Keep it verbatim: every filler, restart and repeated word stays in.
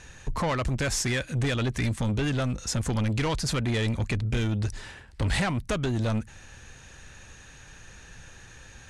Carla punkt se delar lite info om bilen. Sen får man en gratis värdering och ett bud. De hämtar bilen